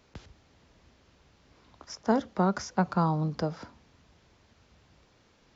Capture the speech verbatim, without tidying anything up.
starbucks аккаунтов